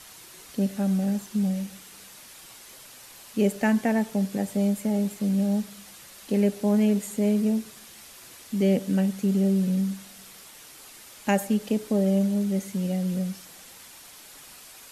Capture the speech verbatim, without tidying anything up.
que jamás muere. Y es tanta la complacencia del Señor que le pone el sello de martirio divino. Así que podemos decir a Dios: